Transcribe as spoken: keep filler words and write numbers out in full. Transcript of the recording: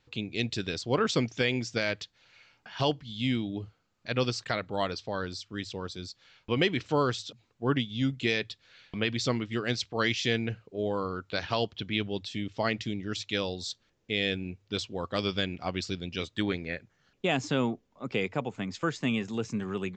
looking into this, what are some things that help you? I know this is kind of broad as far as resources, but maybe first, where do you get maybe some of your inspiration or the help to be able to fine tune your skills in this work, other than obviously than just doing it? Yeah. So, okay, a couple things. First thing is listen to really